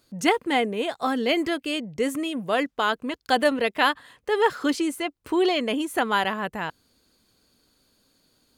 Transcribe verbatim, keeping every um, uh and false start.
جب میں نے اورلینڈو کے ڈزنی ورلڈ پارک میں قدم رکھا تو میں خوشی سے پھولے نہیں سما رہا تھا۔